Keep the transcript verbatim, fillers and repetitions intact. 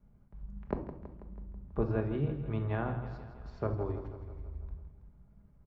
позови меня с собой